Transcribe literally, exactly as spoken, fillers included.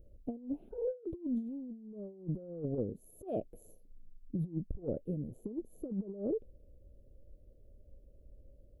And how did you know there were six, you poor innocent? said the Lord.